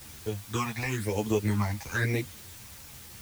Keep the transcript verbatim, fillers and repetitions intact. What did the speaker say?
door het leven op dat moment. En ik